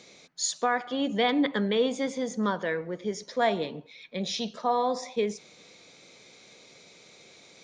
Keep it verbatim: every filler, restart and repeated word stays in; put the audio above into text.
Sparky then amazes his mother with his playing, and she calls his